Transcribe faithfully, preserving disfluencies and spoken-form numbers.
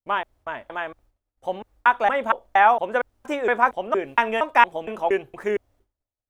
ไม่ไม่ไม่ผมพักแล้วไม่พักแล้วผมจะไปที่อื่นไปพักผมต้องอื่นการเงินต้องการผมของอื่นคือ